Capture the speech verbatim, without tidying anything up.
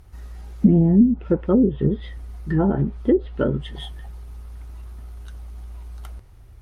Man proposes, God disposes.